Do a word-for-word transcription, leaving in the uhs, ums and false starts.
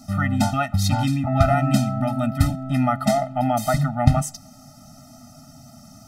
Pretty butt, she give me what I need. Rolling through in my car, on my bike or on my st